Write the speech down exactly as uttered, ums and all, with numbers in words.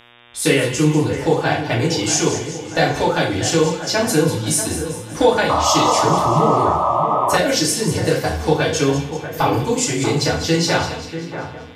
虽然中共的迫害还没结束，但迫害元凶江泽民已死，迫害已是穷途末路。在二十四年的反迫害中，法轮功学员讲真相。